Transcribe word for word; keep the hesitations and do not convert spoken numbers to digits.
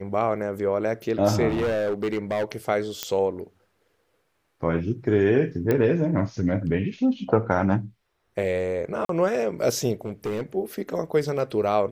Berimbau, né? A viola é aquele que Aham. seria o berimbau que faz o solo. Pode crer, que beleza, hein? É um instrumento bem difícil de tocar, né? É, não, não é assim, com o tempo fica uma coisa natural,